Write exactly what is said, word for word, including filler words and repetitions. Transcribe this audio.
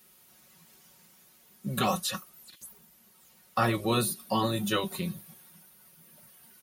Gotcha. I was only joking.